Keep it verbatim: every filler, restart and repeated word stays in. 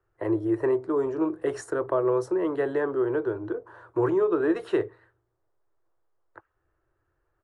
Yani yetenekli oyuncunun ekstra parlamasını engelleyen bir oyuna döndü. Mourinho da dedi ki